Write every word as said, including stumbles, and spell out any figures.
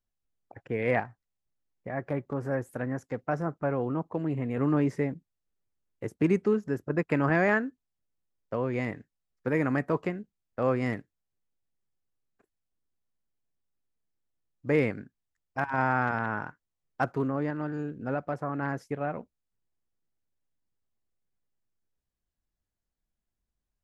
para que vea. Ya que hay cosas extrañas que pasan, pero uno como ingeniero, uno dice, espíritus, después de que no se vean, todo bien. Después de que no me toquen, todo bien. Ve, a, a tu novia no, le- no le ha pasado nada así raro.